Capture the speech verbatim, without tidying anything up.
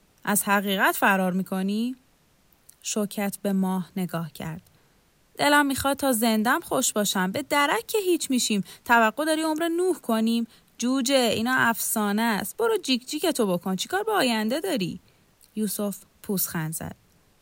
از حقیقت فرار میکنی؟ شوکت به ماه نگاه کرد. دلم میخواد تا زندم خوش باشم. به درک که هیچ میشیم. توقع داری عمر نوح کنیم؟ جوجه، اینا افسانه است. برو جیک جیک تو بکن. چیکار به آینده داری؟ یوسف پوزخند زد.